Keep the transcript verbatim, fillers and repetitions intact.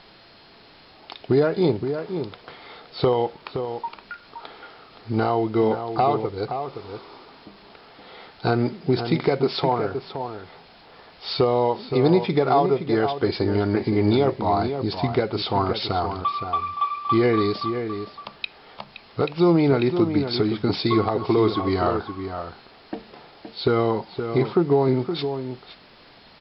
We are in. We are in. So so now we go now we out go of it. Out of it. And we and still get the sonar. So, so even if you get out of the airspace and you're, and you're nearby, nearby, you still get the sonar sound. sound. Here it is. Here it is. Let's zoom in a little bit so you can see how close we are. So, if we're going